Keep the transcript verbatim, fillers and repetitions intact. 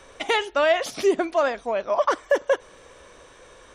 Esto es tiempo de juego.